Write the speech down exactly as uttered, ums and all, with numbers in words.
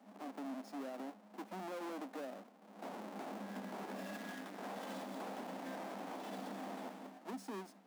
pumping in Seattle, if you know where to go. This is